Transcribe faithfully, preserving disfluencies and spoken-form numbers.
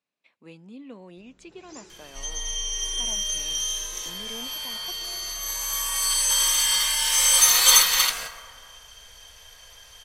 웬일로 일찍 일어났어요. 딸한테 오늘은 해가 섰